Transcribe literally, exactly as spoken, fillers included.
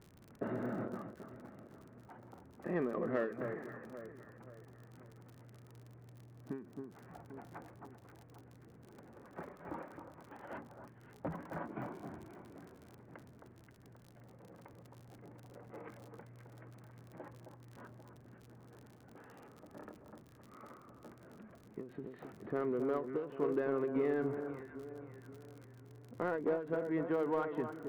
Damn, that would hurt. Guess it's time to melt this one down again. Alright guys, hope you enjoyed watching.